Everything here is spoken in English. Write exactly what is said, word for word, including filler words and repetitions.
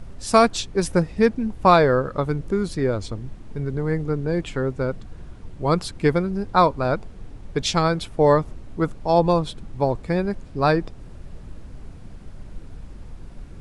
Such is the hidden fire of enthusiasm in the New England nature that, once given an outlet, it shines forth with almost volcanic light